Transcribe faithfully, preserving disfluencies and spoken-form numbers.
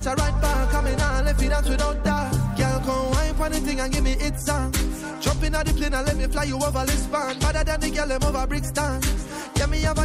I right back, coming on, left it dance without that. Girl, come wine for the thing and give me it song. Jump in at the plane and let me fly you over Lisbon. Better than the girl, them over Brixton. Yeah, me have a